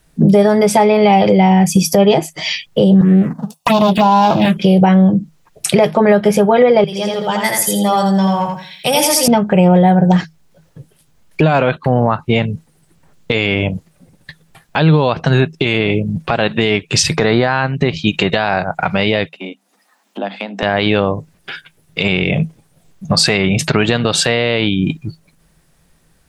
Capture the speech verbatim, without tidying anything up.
de dónde salen la, las historias, eh, pero ya que van, la, como lo que se vuelve la leyenda urbana, sí, no, no, en eso sí no creo, la verdad. Claro, es como más bien eh, algo bastante eh, para de que se creía antes y que ya a medida que la gente ha ido, eh, no sé, instruyéndose y,